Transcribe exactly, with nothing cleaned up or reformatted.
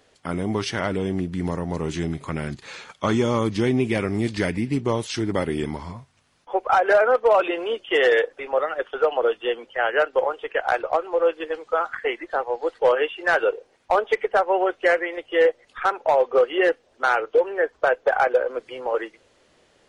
الان با چه علائمی بیمارا مراجعه میکنند؟ آیا جای نگرانی جدیدی باز شده برای ماها؟ خب علائم بالینی که بیماران ابتدا مراجعه میکردن با آنچه که الان مراجعه میکنن خیلی تفاوت فاحشی نداره. آنچه که تفاوت کرده اینه که هم آگاهی مردم نسبت به علائم بیماری